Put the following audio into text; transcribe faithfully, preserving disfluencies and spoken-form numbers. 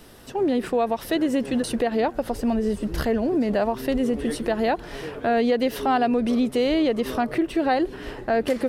Bien, il faut avoir fait des études supérieures, pas forcément des études très longues, mais d'avoir fait des études supérieures. Euh, il y a des freins à la mobilité, il y a des freins culturels, euh, quelques